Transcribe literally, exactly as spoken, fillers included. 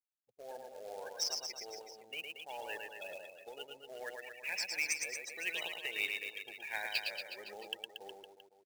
form, or some people may call it a bulletin board. It has to be a critical update to patch a remote code